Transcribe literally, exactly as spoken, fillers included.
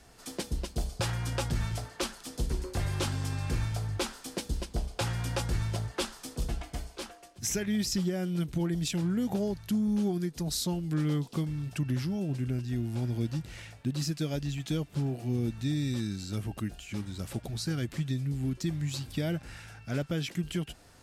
Salut, c'est Yann pour l'émission Le Grand Tour. On est ensemble comme tous les jours, du lundi au vendredi, de dix-sept heures à dix-huit heures pour des infocultures, des infoconcerts et puis des nouveautés musicales. À la page culture